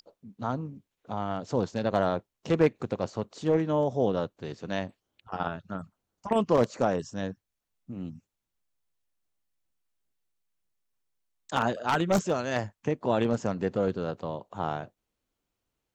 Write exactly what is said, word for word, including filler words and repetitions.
なん、あー、そうですね。だから、ケベックとかそっち寄りの方だったですよね。はい。うんトロントは近いですね。うん。あ、ありますよね。結構ありますよね。デトロイトだと。はい。